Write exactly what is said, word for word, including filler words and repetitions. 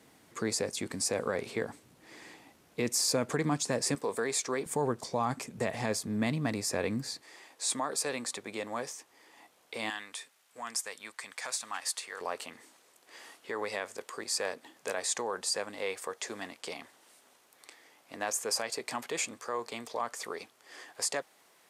presets you can set right here. It's uh, pretty much that simple. Very straightforward clock that has many, many settings, smart settings to begin with, and ones that you can customize to your liking. Here we have the preset that I stored, seven A for two minute game. And that's the Cytic Competition Pro Game Clock three. A step